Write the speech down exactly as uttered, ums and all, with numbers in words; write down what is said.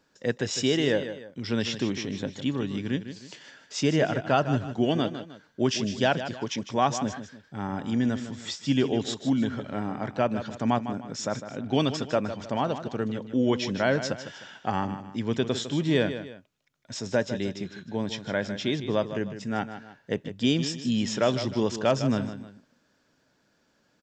Это серия, уже насчитывающая, не знаю, три вроде игры, серия аркадных гонок, очень ярких, очень классных, а, именно в, в стиле олдскульных а, аркадных автоматных, с ар, гонок с аркадных автоматов, которые мне очень нравятся. А, и вот эта студия создателей этих гоночек Horizon Chase была приобретена Epic Games, и сразу же было сказано,